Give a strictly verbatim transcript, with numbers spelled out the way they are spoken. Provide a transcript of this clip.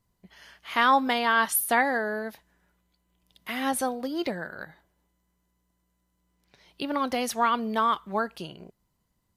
How may I serve as a leader? Even on days where I'm not working.